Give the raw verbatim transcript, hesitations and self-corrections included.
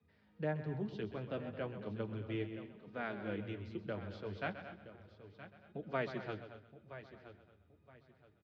đang thu hút sự quan tâm trong cộng đồng người Việt và gợi niềm xúc động sâu sắc. Một vài sự thật